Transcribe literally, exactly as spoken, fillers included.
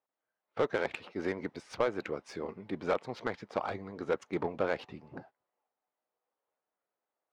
Völkerrechtlich gesehen gibt es zwei Situationen, die Besatzungsmächte zur eigenen Gesetzgebung berechtigen.